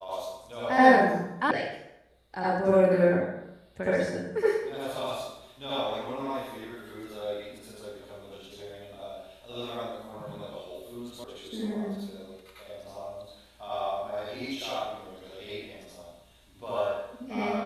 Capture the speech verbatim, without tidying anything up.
Awesome. No. Um, I'm like a burger person. That's awesome. No, like one of my favorite foods that I've eaten since I've become a vegetarian. Uh, I live around the corner from like a Whole Foods, which is mm-hmm. to Amazon. Um, I hate shopping. I hate Amazon, but. Uh,